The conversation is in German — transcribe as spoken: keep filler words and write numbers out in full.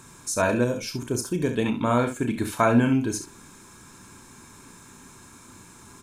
Seiler schuf das Kriegerdenkmal für die Gefallenen des